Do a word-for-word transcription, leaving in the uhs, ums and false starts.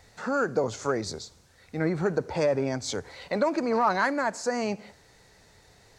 Heard those phrases. You know, you've heard the pat answer. And don't get me wrong, I'm not saying